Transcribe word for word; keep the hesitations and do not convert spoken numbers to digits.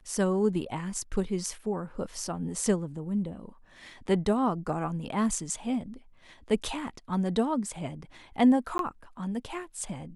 So the ass put his four hoofs on the sill of the window. The dog got on the ass's head, the cat on the dog's head, and the cock on the cat's head.